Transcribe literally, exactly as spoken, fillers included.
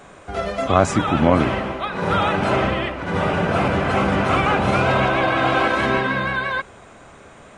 Passi Kumol.